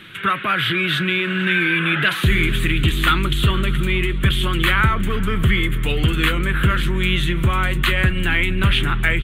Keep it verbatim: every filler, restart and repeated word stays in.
Про пожизненный недосып. Среди самых сонных в мире персон я был бы вип. В полудреме хожу и зеваю денно и ночно. Эй.